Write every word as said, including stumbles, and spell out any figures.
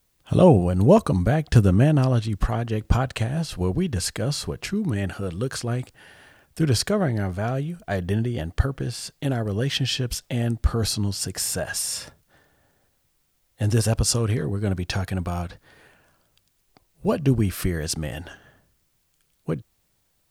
Hello, and welcome back to the Manology Project podcast, where we discuss what true manhood looks like through discovering our value, identity, and purpose in our relationships and personal success. In this episode here, we're going to be talking about what do we fear as men? What